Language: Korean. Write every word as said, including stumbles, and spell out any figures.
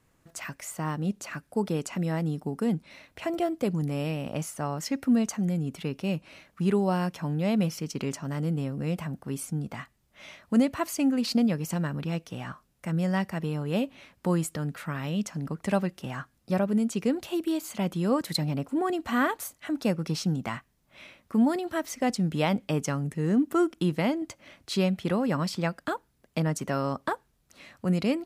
작사 및 작곡에 참여한 이 곡은 편견 때문에 애써 슬픔을 참는 이들에게 위로와 격려의 메시지를 전하는 내용을 담고 있습니다. 오늘 팝스 잉글리시는 여기서 마무리할게요. 카밀라 카베오의 Boys Don't Cry 전곡 들어볼게요. 여러분은 지금 케이비에스 라디오 조정현의 굿모닝 팝스 함께하고 계십니다. 굿모닝 팝스가 준비한 애정 듬뿍 이벤트 지엠피로 영어 실력 업, 에너지도 업. 오늘은